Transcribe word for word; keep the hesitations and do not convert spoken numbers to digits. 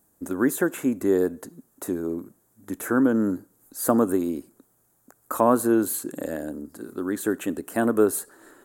The research he did to determine some of the causes and the research into cannabis